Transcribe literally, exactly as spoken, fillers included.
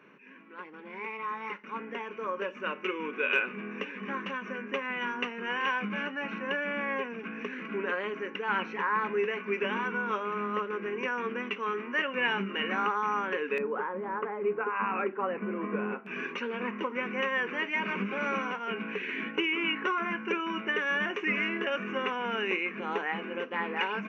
La manera de esconder toda esa fruta, cajas enteras de naranja meché. Una vez estaba ya muy descuidado, no tenía donde esconder un gran melón. El de guardia me gritaba, hijo de fruta. Yo le respondía que él tenía razón. Hijo de fruta, sí lo soy. Hijo de fruta, lo